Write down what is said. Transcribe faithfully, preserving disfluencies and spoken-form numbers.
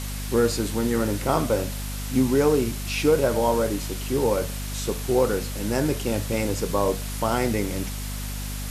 versus when you're an incumbent, you really should have already secured supporters, and then the campaign is about finding and